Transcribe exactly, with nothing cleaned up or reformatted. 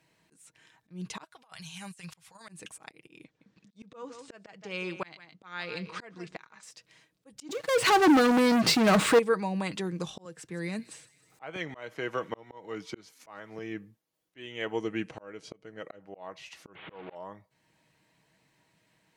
I mean, talk about enhancing performance anxiety. You both said that day went by incredibly fast. But did you guys have a moment, you know, a favorite moment during the whole experience? I think my favorite moment was just finally being able to be part of something that I've watched for so long.